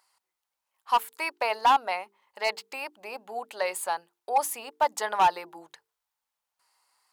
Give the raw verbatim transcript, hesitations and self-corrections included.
ਹਫ਼ਤੇ ਪਹਿਲਾਂ ਮੈਂ ਰੈੱਡ ਟੇਪ ਦੇ ਬੂਟ ਲਏ ਸਨ। ਉਹ ਸੀ ਭੱਜਣ ਵਾਲੇ ਬੂਟ।